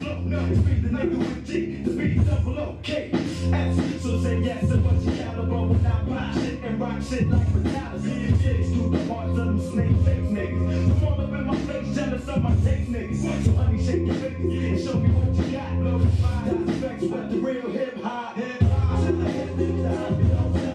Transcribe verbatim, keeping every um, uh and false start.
Now the speed, the nigga with G, the speed double O K. Ask me, so say yes, and what's your caliber when I buy shit and rock shit like Metallica. Jigs through the hearts of them snake face niggas. Come all up in my face, jealous of my taste niggas. So honey, shake your face and show me what you got. Blow the fire, that's the facts, but the real hip hop.